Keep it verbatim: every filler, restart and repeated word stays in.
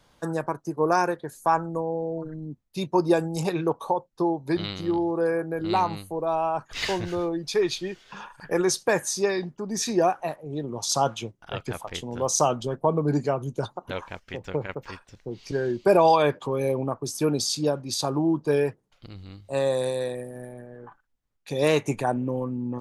particolare che fanno un tipo di agnello cotto venti Mm, ore mm. nell'anfora con i ceci e le spezie in Tunisia, eh, io lo assaggio, Ho perché faccio? Non lo capito, assaggio, e quando mi ricapita. ho capito, ho capito. Ok, però ecco, è una questione sia di salute Mhm. eh, che etica, non,